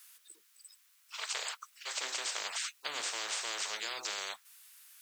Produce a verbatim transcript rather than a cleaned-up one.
Ok, ok, ça marche. Non, mais faut, faut que je regarde. Euh...